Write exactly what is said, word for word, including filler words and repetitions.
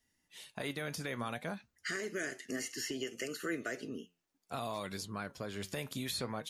How you doing today, Monica? Hi, Brad. Nice to see you, and thanks for inviting me. Oh, it is my pleasure. Thank you so much